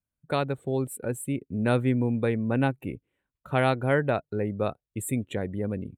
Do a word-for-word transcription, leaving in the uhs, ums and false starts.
ꯀꯥꯗꯥ falls ꯑꯁꯤ ꯅꯚꯤ ꯃꯨꯝꯕꯥꯏ ꯃꯅꯥꯛꯀꯤ ꯈꯥꯔꯘꯔꯗ ꯂꯩꯕ ꯏꯁꯤꯡꯆꯥꯏꯕꯤ ꯑꯃꯅꯤ꯫